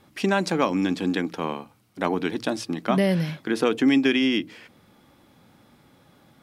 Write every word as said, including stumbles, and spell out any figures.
피난처가 없는 전쟁터라고들 했지 않습니까? 네네. 그래서 주민들이